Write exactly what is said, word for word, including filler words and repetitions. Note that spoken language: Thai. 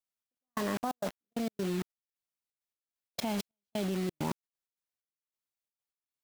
นะก็เป็นดินใช่ใช่ดินเหนียว